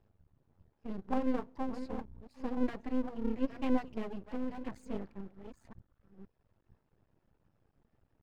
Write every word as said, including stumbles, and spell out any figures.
El pueblo Pozo fue una tribu indígena que habitó esta sierra.